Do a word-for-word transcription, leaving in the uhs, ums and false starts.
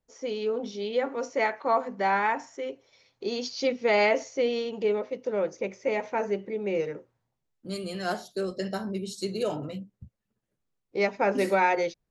Se um dia você acordasse e estivesse em Game of Thrones, o que é que você ia fazer primeiro? Menina, eu acho que eu tentava me vestir de homem. Ia fazer igual a Arya